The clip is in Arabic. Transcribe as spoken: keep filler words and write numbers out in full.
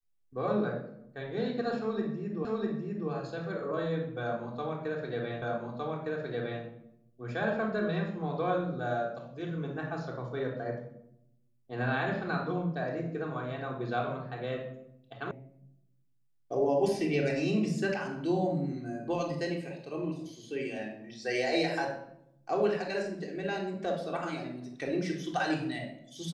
بقول لك كان جاي كده شغل جديد وشغل جديد وهسافر قريب مؤتمر كده في اليابان مؤتمر كده في اليابان ومش عارف ابدا منين في موضوع التحضير من الناحيه الثقافيه بتاعتهم. يعني انا عارف ان عندهم تقاليد كده معينه وبيزعلوا من حاجات احنا. هو بص، اليابانيين بالذات عندهم بعد تاني في احترام الخصوصية، يعني مش زي أي حد. أول حاجة لازم تعملها إن أنت بصراحة يعني ما تتكلمش بصوت عالي هناك، خصوصا